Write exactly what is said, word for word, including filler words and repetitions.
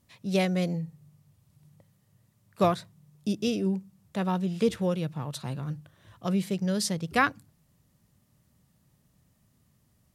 Jamen, godt. I E U, der var vi lidt hurtigere på aftrækkeren, og vi fik noget sat i gang.